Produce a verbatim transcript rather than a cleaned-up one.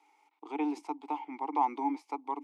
غير الاستاد بتاعهم برضه عندهم استاد برضه